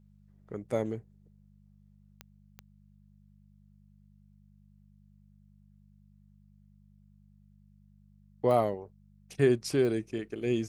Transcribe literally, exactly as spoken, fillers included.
Contame. Wow. Qué chévere que, que leíste.